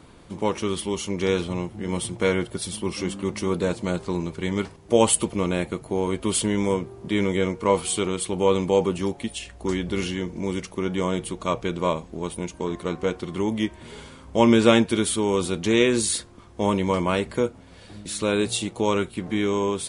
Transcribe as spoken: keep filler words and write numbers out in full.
počeo da slušam džez, ono, imao sam period kad sam slušao isključivo death metal, na primjer. Postupno nekako, i tu sam imao divnog jednog profesora, Slobodan Boba Đukić, koji drži muzičku radionicu K P dva u osnovnoj školi Kralj Petar drugi. On me zainteresovao za džez, on i moja majka. Sledeći korak je bio